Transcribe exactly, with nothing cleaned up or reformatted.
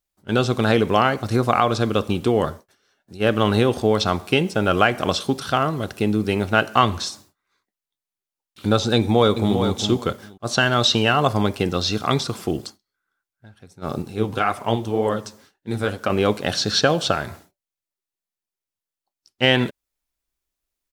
En dat is ook een hele belangrijke, want heel veel ouders hebben dat niet door. Die hebben dan een heel gehoorzaam kind en daar lijkt alles goed te gaan, maar het kind doet dingen vanuit angst. En dat is denk ik mooi ook om op te zoeken. Wat zijn nou signalen van mijn kind als hij zich angstig voelt? Hij geeft dan een heel braaf antwoord. In hoeverre kan hij ook echt zichzelf zijn? En